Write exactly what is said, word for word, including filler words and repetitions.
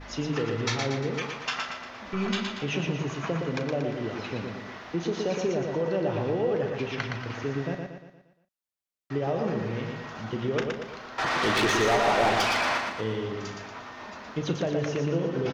Cinco de aire y ellos necesitan tener la liquidación. Eso se hace de acuerdo a las horas que ellos nos presentan. Le hago en el mes anterior el que se va a pagar. Eh, eso estaría haciendo lo